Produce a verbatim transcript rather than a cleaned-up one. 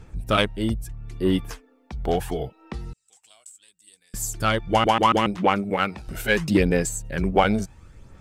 type eight eight four four. For Cloudflare D N S, type one one one one one preferred D N S and one